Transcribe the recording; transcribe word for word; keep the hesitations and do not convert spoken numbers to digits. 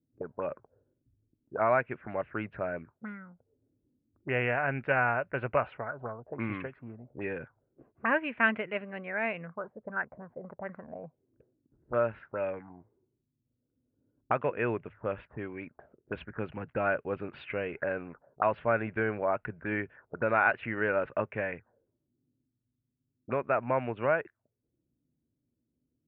Yeah, but I like it for my free time. Yeah, yeah, and uh, there's a bus, right, as well, that takes mm. you straight to uni. Yeah. How have you found it living on your own? What's it been like kind of independently? First, um, I got ill the first two weeks just because my diet wasn't straight, and I was finally doing what I could do, but then I actually realised, okay, not that mum was right,